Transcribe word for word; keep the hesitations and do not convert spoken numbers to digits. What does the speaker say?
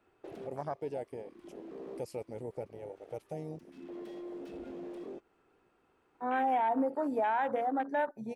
और वहाँ पे जाके जो कसरत मेरे को करनी है वो मैं करता ही हूँ। हाँ यार, मेरे को याद है, मतलब ये